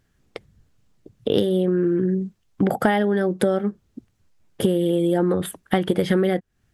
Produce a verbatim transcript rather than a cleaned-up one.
Em, buscar algún autor que, digamos, al que te llame la